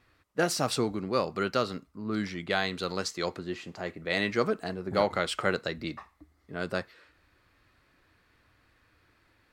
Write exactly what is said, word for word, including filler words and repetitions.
that stuff's all good and well, but it doesn't lose you games unless the opposition take advantage of it. And to the Gold Coast credit, they did. You know, they